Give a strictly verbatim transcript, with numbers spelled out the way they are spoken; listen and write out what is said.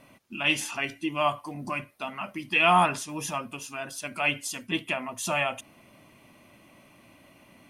Lifehite'i vaakumkott annab ideaalse usaldusväärse kaitse pikemaks ajaks.